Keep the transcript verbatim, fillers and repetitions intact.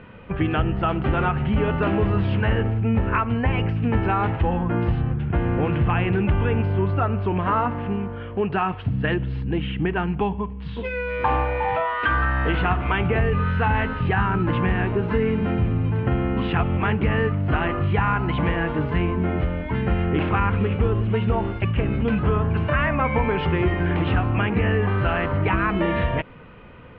Finanzamt danach giert, dann muss es schnellstens am nächsten Tag fort. Und weinend bringst du's dann zum Hafen und darfst selbst nicht mit an Bord. Ich hab mein Geld seit Jahren nicht mehr gesehen. Ich hab mein Geld seit Jahren nicht mehr gesehen. Ich frag mich, wird's mich noch erkennen und wird es einmal vor mir stehen? Ich hab mein Geld seit Jahren nicht mehr